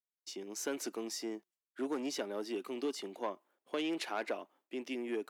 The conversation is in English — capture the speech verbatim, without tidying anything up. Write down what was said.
行三次更新。如果你想了解更多情况，欢迎查找并订阅